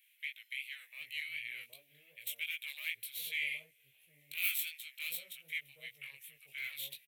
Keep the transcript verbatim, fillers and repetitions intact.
me to be here among you, and it's been a delight to see dozens and dozens of people we've known from the past